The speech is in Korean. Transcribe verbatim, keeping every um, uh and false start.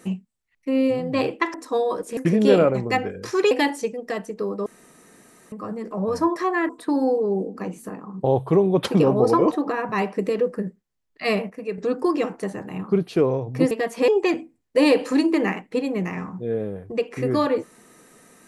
네. 근데 딱 저 제 그게 비린내나는 약간 건데. 풀이가 지금까지도 넣은 거는 네. 어성카나초가 있어요. 어, 그런 것도 그게 넣어 먹어요? 어성초가 말 그대로 그, 예, 그게 물고기 어자잖아요. 그렇죠. 그 무, 제가 제인데, 네, 비린내 나, 비린내 나요. 예. 근데 그, 그거를